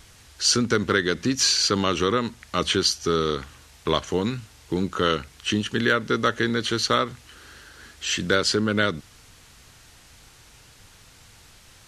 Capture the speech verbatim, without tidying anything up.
Suntem pregătiți să majorăm acest plafon cu încă cinci miliarde dacă e necesar și de asemenea